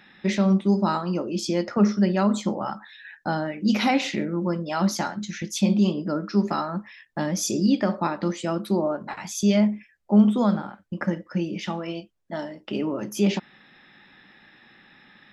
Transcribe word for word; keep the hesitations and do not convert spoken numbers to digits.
学生租房有一些特殊的要求啊。呃，一开始如果你要想就是签订一个住房呃协议的话，都需要做哪些工作呢？你可可以稍微呃给我介绍。